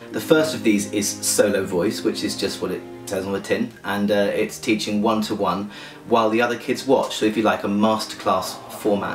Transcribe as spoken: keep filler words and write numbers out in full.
The first of these is solo voice, which is just what it says on the tin, and uh, it's teaching one-to-one while the other kids watch, so if you like a masterclass format.